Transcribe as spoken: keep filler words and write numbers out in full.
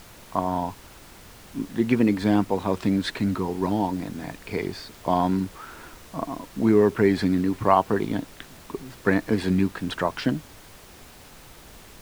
Uh, to give an example how things can go wrong in that case, um, uh, we were appraising a new property as a new construction.